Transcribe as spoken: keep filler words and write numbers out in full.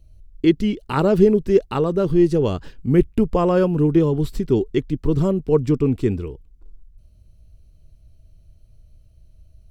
এটি আরাভেনুতে আলাদা হয়ে যাওয়া মেট্টুপালয়ম রোডে অবস্থিত একটি প্রধান পর্যটন কেন্দ্র।